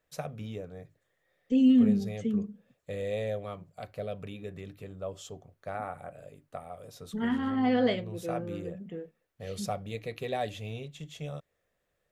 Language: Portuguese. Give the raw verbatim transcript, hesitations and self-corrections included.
sabia, né? Por Sim, exemplo, sim. é uma, aquela briga dele que ele dá o soco no cara e tal, essas coisas eu Ah, eu não, não lembro, eu sabia, lembro. né? Eu sabia que aquele agente tinha